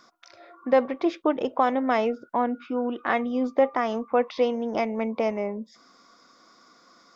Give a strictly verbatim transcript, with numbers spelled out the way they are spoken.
The British could economize on fuel and use the time for training and maintenance.